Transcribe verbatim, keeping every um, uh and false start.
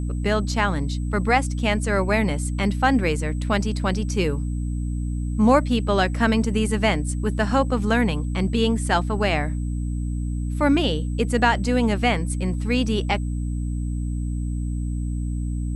Build Challenge for Breast Cancer Awareness and Fundraiser twenty twenty-two. More people are coming to these events with the hope of learning and being self-aware. For me, it's about doing events in three D